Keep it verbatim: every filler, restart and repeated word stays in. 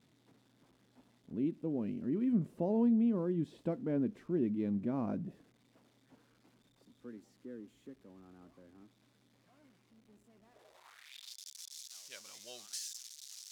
Lead the way. Are you even following me, or are you stuck behind the tree again? God. Some pretty scary shit going on out there, huh? Yeah, but it won't.